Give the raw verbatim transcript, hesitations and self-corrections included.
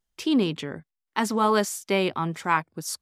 teenager, as well as stay on track with school.